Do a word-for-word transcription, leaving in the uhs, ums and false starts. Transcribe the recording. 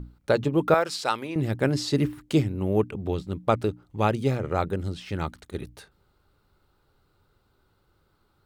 تجرُبہٕ کار سامعیٖن ہٮ۪کَن صرف کینٛہہ نوٹ بوزنہٕ پتہٕ واریٛاہ راگَن ہٕنٛز شناخت کٔرِتھ۔